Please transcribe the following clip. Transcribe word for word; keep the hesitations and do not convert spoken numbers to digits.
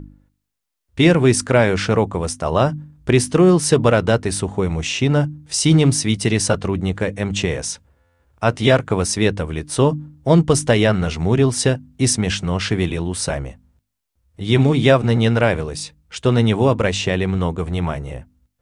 Первый с краю широкого стола пристроился бородатый сухой мужчина в синем свитере сотрудника эм че эс. От яркого света в лицо он постоянно жмурился и смешно шевелил усами. Ему явно не нравилось, что на него обращали много внимания.